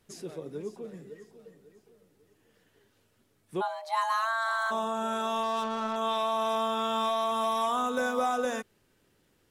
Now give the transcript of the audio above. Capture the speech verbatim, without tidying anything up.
استفاده بکنید.